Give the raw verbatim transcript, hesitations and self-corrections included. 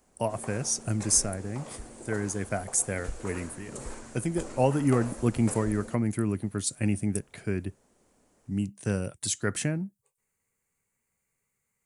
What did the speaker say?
office, I'm deciding there is a fax there waiting for you. I think that all that you are looking for, you are coming through looking for anything that could meet the description.